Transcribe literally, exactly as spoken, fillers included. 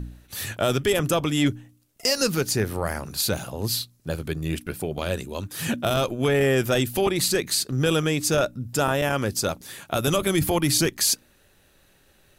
Uh, the B M W innovative round cells, never been used before by anyone, uh, with a forty-six millimeter diameter. Uh, they're not going to be forty-six